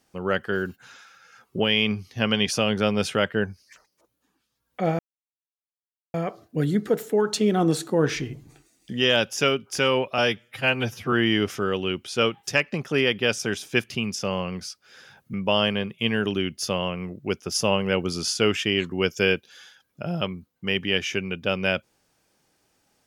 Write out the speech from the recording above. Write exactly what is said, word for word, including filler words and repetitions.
the record. Wayne, how many songs on this record? Uh, uh, well, you put fourteen on the score sheet. Yeah, so so I kind of threw you for a loop. So technically, I guess there's fifteen songs. Combine an interlude song with the song that was associated with it. Um, maybe I shouldn't have done that.